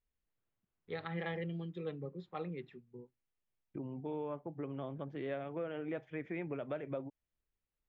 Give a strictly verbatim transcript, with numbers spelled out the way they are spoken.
Yang akhir-akhir ini muncul dan bagus paling ya Jumbo. Jumbo aku belum nonton sih ya. Aku lihat reviewnya bolak-balik bagus.